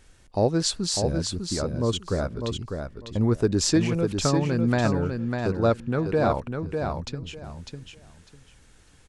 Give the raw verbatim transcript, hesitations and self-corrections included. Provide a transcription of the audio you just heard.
All this was said this with was the utmost gravity, gravity, and with a decision, with a of, decision tone, and of tone and manner that left no doubt, no doubt intention.